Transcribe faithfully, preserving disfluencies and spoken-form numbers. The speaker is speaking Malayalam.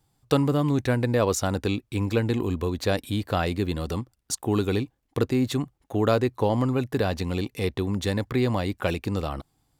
പത്തൊൻപതാം നൂറ്റാണ്ടിന്റെ അവസാനത്തിൽ ഇംഗ്ലണ്ടിൽ ഉത്ഭവിച്ച ഈ കായികവിനോദം സ്കൂളുകളിൽ, പ്രത്യേകിച്ചും കൂടാതെ കോമൺവെൽത്ത് രാജ്യങ്ങളിൽ ഏറ്റവും ജനപ്രിയമായി കളിക്കുന്നതാണ്.